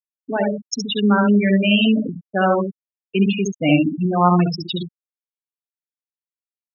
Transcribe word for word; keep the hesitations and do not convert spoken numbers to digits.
Like, Sister Mommy, your name is so interesting. You know all my teachers